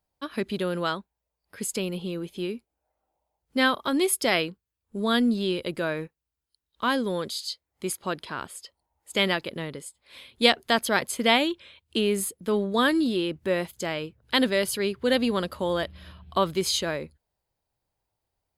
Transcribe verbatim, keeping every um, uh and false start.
I hope you're doing well. Christina here with you. Now, on this day, one year ago, I launched this podcast, Stand Out, Get Noticed. Yep, that's right. Today is the one-year birthday, anniversary, whatever you want to call it, of this show.